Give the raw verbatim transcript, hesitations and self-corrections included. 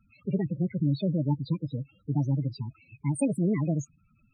If you'd like to connect with me, share here, like, and chat with you. You guys love a good chat. Uh, send us an email. Go to